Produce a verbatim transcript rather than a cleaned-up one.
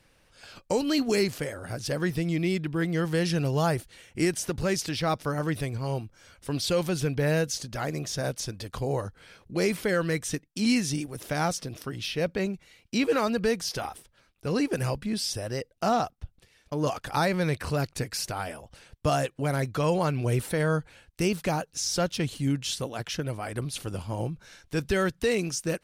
Only Wayfair has everything you need to bring your vision to life. It's the place to shop for everything home, from sofas and beds to dining sets and decor. Wayfair makes it easy with fast and free shipping, even on the big stuff. They'll even help you set it up. Look, I have an eclectic style, but when I go on Wayfair, they've got such a huge selection of items for the home that there are things that